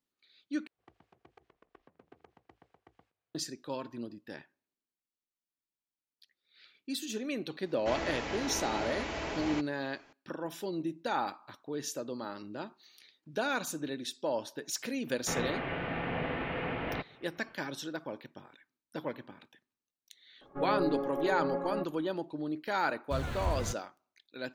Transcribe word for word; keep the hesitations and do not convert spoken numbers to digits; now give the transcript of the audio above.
Io che si ricordino di te. Il suggerimento che do è pensare con profondità a questa domanda, darsi delle risposte, scriversele e attaccarcele da qualche parte, da qualche parte. Quando proviamo, quando vogliamo comunicare qualcosa